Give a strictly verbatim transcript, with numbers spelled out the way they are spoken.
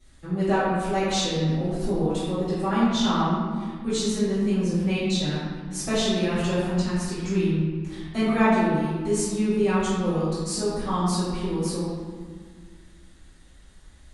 and without reflection or thought for the divine charm which is in the things of nature, especially after a fantastic dream, then gradually this view of the outer world, so calm, so pure, so